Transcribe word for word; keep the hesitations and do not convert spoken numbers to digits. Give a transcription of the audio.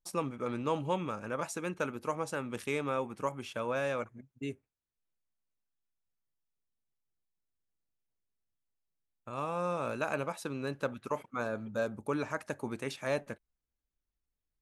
اصلا بيبقى منهم هم، انا بحسب انت اللي بتروح مثلا بخيمه وبتروح بالشوايه والحاجات دي. اه لا، انا بحسب ان انت بتروح م- ب- بكل حاجتك وبتعيش حياتك.